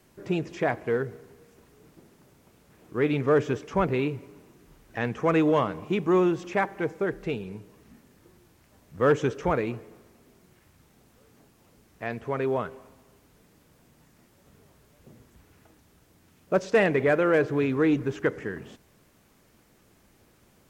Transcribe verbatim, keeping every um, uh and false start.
thirteenth chapter, reading verses twenty and twenty-one. Hebrews chapter thirteen, verses twenty and twenty-one. Let's stand together as we read the Scriptures.